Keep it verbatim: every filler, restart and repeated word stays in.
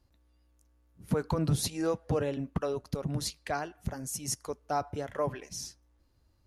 Fue conducido por el productor musical Francisco Tapia Robles.